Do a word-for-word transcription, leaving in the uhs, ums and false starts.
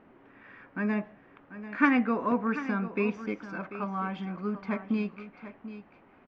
I'm going to kind of go over some basics of collage and glue technique.